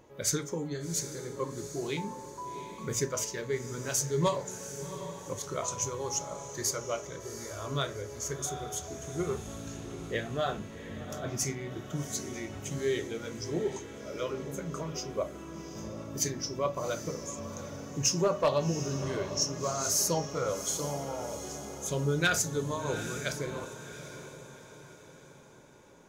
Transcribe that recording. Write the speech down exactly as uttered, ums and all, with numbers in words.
La seule fois où il y a eu, c'était à l'époque de Pourim, mais c'est parce qu'il y avait une menace de mort. Lorsque Achashverosh a ôté sa bague, l'a donné à Haman, il a dit fais de ce peuple ce que tu veux. Et Haman a décidé de tous les tuer le même jour, alors ils ont fait une grande chouva. Et c'est une chouva par la peur. Une chouva par amour de Dieu, une chouva sans peur, sans, sans menace de mort, menace de mort.